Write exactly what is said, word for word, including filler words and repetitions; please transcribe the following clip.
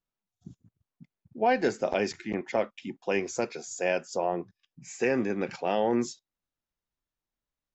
Why does the ice cream truck keep playing such a sad song, Send in the Clowns?